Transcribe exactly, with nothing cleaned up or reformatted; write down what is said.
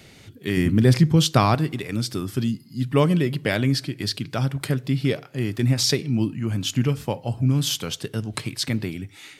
Øh, men lad os lige prøve at starte et andet sted, fordi i et blogindlæg i Berlingske, Eskild, der har du kaldt det her, øh, den her sag mod Johan Schlüter for århundredets største advokatskandale.